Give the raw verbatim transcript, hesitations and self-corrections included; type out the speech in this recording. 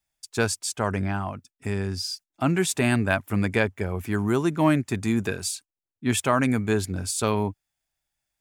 just starting out is understand that from the get-go. If you're really going to do this, you're starting a business. So